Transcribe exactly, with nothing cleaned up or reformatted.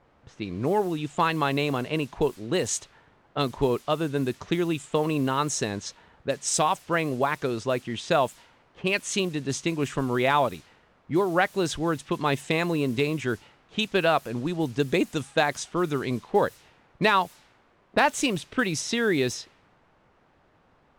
Nor will you find my name on any, quote, list, unquote, other than the clearly phony nonsense that soft-brain wackos like yourself can't seem to distinguish from reality. Your reckless words put my family in danger. Keep it up, and we will debate the facts further in court. Now, that seems pretty serious